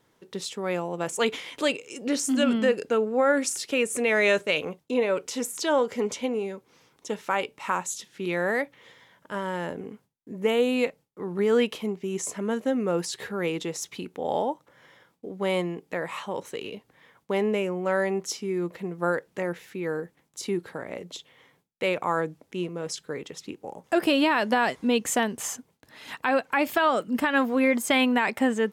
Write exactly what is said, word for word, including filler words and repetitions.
destroy all of us. Like, like just mm-hmm. the, the, the worst case scenario thing, you know, to still continue to fight past fear. Um, they really can be some of the most courageous people when they're healthy, when they learn to convert their fear to courage. They are the most courageous people. Okay, yeah, that makes sense. I I felt kind of weird saying that because it